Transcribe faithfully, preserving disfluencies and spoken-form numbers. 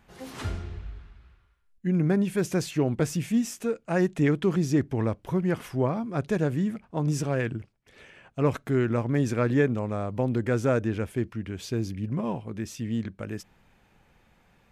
Une manifestation pacifiste a été autorisée pour la première fois à Tel Aviv, en Israël. Alors que l'armée israélienne dans la bande de Gaza a déjà fait plus de seize mille morts des civils palestiniens.